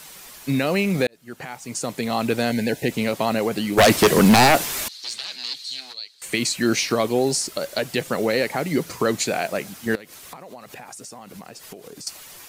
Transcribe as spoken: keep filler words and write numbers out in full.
knowing that you're passing something on to them and they're picking up on it whether you like it or not, does that make you like face your struggles a, a different way? Like, how do you approach that? Like, you're like, I don't want to pass this on to my boys.